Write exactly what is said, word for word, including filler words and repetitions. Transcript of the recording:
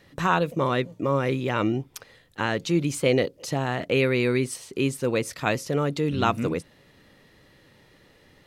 Part of my my um, uh, Judy Senate uh, area is is the West Coast, and I do love mm-hmm. the West.